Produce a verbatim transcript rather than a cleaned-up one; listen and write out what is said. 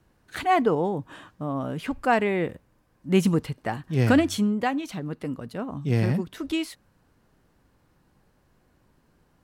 하나도 어, 효과를 내지 못했다. 예. 그거는 진단이 잘못된 거죠. 예. 결국 투기